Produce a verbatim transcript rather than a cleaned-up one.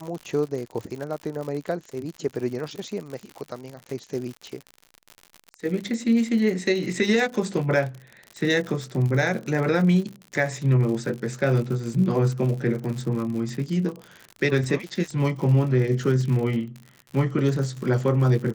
mucho de cocina latinoamericana el ceviche, pero yo no sé si en México también hacéis ceviche. Ceviche sí se, lle- se, se llega a acostumbrar. Se llega a acostumbrar. La verdad, a mí casi no me gusta el pescado, entonces no es como que lo consuma muy seguido. Pero el Ujú. ceviche es muy común, de hecho, es muy, muy curiosa su- la forma de